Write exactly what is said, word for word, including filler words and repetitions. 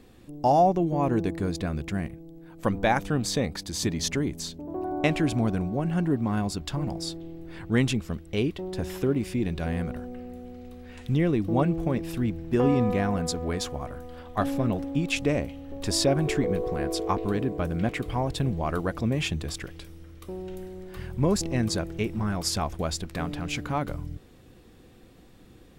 All the water that goes down the drain, from bathroom sinks to city streets, enters more than one hundred miles of tunnels, ranging from eight to thirty feet in diameter. Nearly one point three billion gallons of wastewater are funneled each day to seven treatment plants operated by the Metropolitan Water Reclamation District. Most ends up eight miles southwest of downtown Chicago.